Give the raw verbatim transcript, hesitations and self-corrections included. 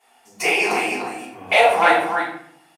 Daily. Every.